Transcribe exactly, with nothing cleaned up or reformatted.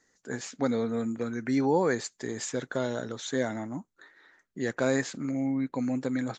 es, bueno, don- donde vivo, este, cerca al océano, ¿no? Y acá es muy común también los